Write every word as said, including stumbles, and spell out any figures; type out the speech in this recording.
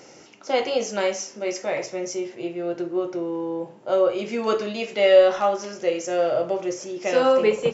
so I think it's nice but it's quite expensive if you were to go to uh if you were to live the houses that is uh above the sea kind of thing.